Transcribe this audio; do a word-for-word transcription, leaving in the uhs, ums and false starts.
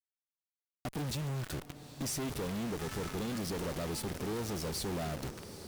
Aprendi muito e sei que ainda vou ter grandes e agradáveis surpresas ao seu lado.